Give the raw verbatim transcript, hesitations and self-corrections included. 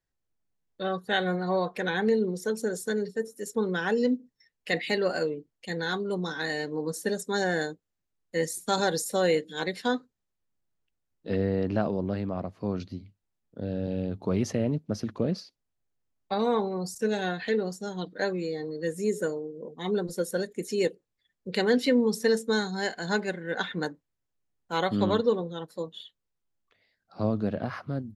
اه فعلا، هو كان عامل مسلسل السنة اللي فاتت اسمه المعلم. كان حلو قوي، كان عامله مع ممثلة اسمها سهر الصايغ، عارفها؟ أه لا والله ما اعرفهاش دي. أه كويسة يعني تمثل كويس. اه ممثلة حلوة سهر قوي، يعني لذيذة وعاملة مسلسلات كتير. وكمان في ممثلة اسمها ها- هاجر أحمد، تعرفها امم برضو ولا ما تعرفهاش؟ هاجر احمد.